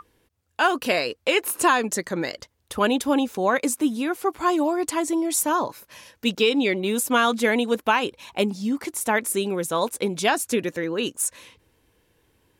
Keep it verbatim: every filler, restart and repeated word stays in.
Okay, it's time to commit. twenty twenty-four is the year for prioritizing yourself. Begin your new smile journey with Byte, and you could start seeing results in just two to three weeks.